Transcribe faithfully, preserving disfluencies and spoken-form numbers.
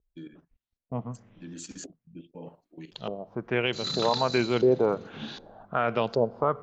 de, mmh. de laisser ce type de sport. Oui. Ah, c'est terrible, je suis vraiment désolé de, euh, d'entendre ça.